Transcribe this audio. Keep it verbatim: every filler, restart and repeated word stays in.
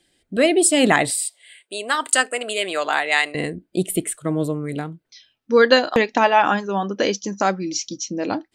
Böyle bir şeyler. Bir ne yapacaklarını bilemiyorlar yani X X kromozomuyla. Bu arada karakterler aynı zamanda da eşcinsel bir ilişki içindeler.